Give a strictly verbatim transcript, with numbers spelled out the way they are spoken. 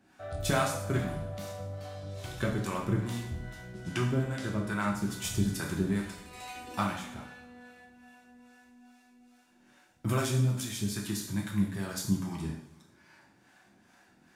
Část první. Kapitola první. Duben devatenáct set čtyřicet devět. Anežka. Vlaženo přišli se tiskne k měkké lesní půdě.